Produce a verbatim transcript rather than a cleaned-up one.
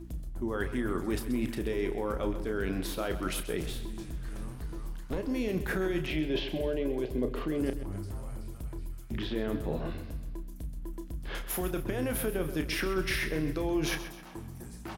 who are here with me today or out there in cyberspace. Let me encourage you this morning with Macrina's example. For the benefit of the church and those